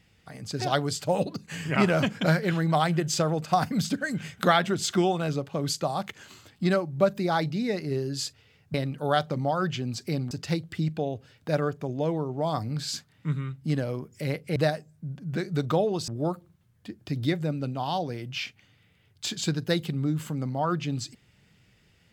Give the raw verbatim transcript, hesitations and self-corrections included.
As I was told, yeah. you know, uh, and reminded several times during graduate school and as a postdoc, you know, but the idea is, and or at the margins, and to take people that are at the lower rungs, mm-hmm. you know, a, a, that the, the goal is to work to, to give them the knowledge to, so that they can move from the margins